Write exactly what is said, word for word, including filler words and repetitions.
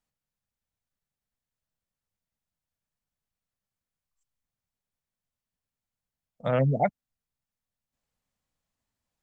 انا معاك.